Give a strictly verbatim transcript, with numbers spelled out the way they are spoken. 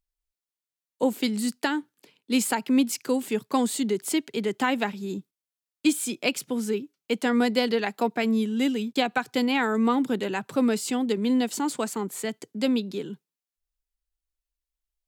Au fil du temps, les sacs médicaux furent conçus de types et de tailles variées. Ici exposé est un modèle de la compagnie Lilly qui appartenait à un membre de la promotion de mille neuf cent soixante-sept de McGill.